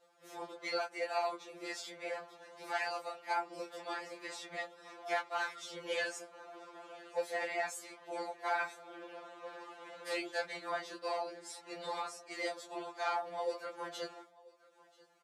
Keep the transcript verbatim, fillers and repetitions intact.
Fundo bilateral de investimento que vai alavancar muito mais investimento que a parte chinesa oferece colocar trinta bilhões de dólares e nós iremos colocar uma outra quantidade.